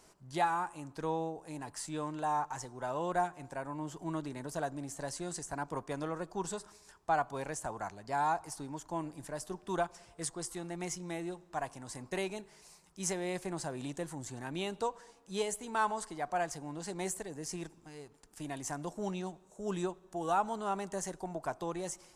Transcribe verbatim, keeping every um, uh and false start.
Ya entró en acción la aseguradora, entraron unos, unos dineros a la administración, se están apropiando los recursos para poder restaurarla. Ya estuvimos con infraestructura, es cuestión de mes y medio para que nos entreguen. I C B F nos habilita el funcionamiento y estimamos que ya para el segundo semestre, es decir, eh, finalizando junio, julio, podamos nuevamente hacer convocatorias